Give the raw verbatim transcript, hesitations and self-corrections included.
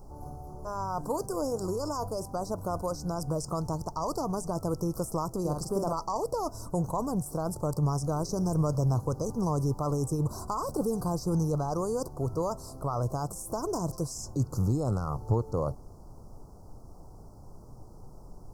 Būtu ir lielākais pašapkalpošanās bezkontakta automazgātavu tīkls Latvijā, kas piedāvā auto un komandas transportu mazgāšanu ar modernāko tehnoloģiju palīdzību, ātri, vienkārši un ievērojot puto kvalitātes standartus. Ikvienā puto